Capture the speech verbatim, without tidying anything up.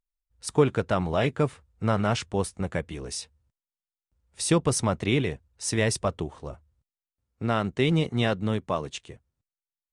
Сколько там лайков на наш пост накопилось. Все посмотрели, связь потухла. На антенне ни одной палочки.